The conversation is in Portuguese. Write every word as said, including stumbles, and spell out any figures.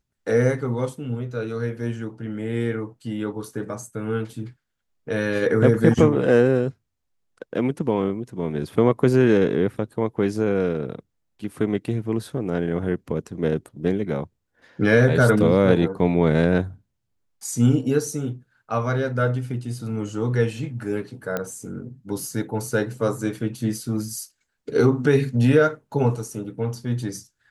É que eu gosto muito, aí eu revejo o primeiro, que eu gostei bastante. É, eu É porque revejo. pro- é, é muito bom, é muito bom mesmo. Foi uma coisa, eu ia falar que é uma coisa que foi meio que revolucionária, né? O Harry Potter, é bem legal. É, A cara, muito história, e legal. como é. Sim, e assim, a variedade de feitiços no jogo é gigante, cara, assim. Você consegue fazer feitiços. Eu perdi a conta, assim, de quantos feitiços.